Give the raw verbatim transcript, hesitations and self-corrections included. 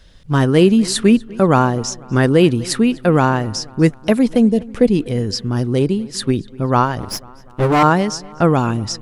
My lady sweet, arise, my lady sweet, arise, with everything that pretty is, my lady sweet, arise. Arise, arise.